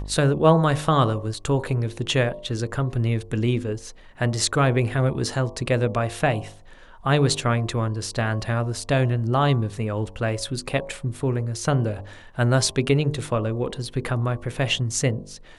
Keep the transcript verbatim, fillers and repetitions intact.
So that while my father was talking of the church as a company of believers and describing how it was held together by faith, I was trying to understand how the stone and lime of the old place was kept from falling asunder, and thus beginning to follow what has become my profession since,